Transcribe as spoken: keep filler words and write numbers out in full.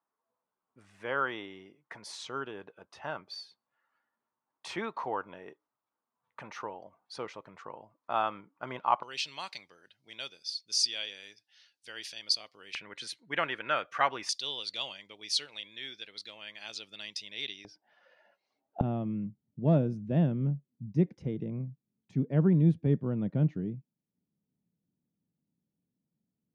very concerted attempts to coordinate control, social control. Um, I mean, Operation Mockingbird, we know this, the C I A, very famous operation, which is, we don't even know, it probably still is going, but we certainly knew that it was going as of the nineteen eighties. Um, was them dictating to every newspaper in the country